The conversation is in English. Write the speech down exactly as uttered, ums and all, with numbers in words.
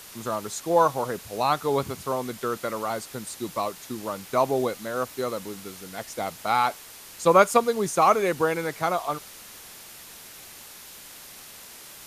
Comes around to score. Jorge Polanco with a throw in the dirt that Arraez couldn't scoop out. Two-run double with Merrifield. I believe this is the next at bat. So that's something we saw today, Brandon. It kind of